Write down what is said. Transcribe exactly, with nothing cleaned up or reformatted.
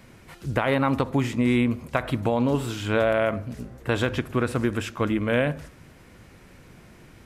Daje nam to później taki bonus, że te rzeczy, które sobie wyszkolimy,